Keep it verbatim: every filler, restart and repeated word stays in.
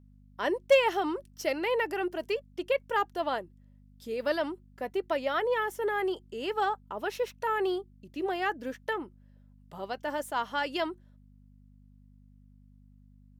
अन्ते अहं चेन्नैनगरं प्रति टिकेट् प्राप्तवान्, केवलं कतिपयानि आसनानि एव अवशिष्टानि इति मया दृष्टम्। भवतः साहाय्यं